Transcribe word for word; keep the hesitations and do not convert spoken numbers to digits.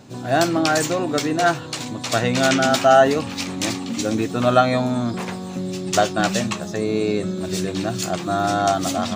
Ayan mga idol, gabi na. Magpahinga na tayo. Ayan, hanggang dito na lang yung vlog natin kasi madilim na at na nakaka